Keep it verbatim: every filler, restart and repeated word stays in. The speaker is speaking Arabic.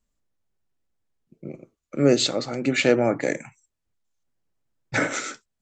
ماشي خلاص، هنجيب شاي المره الجايه.